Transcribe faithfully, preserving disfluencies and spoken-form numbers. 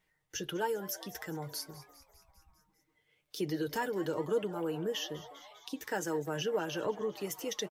przytulając Kitkę mocno. Kiedy dotarły do ogrodu małej myszy, Kitka zauważyła, że ogród jest jeszcze